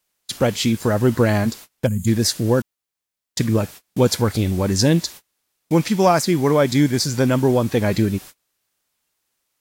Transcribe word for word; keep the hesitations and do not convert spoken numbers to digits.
spreadsheet for every brand that I do this for to be like, what's working and what isn't. When people ask me, what do I do? This is the number one thing I do.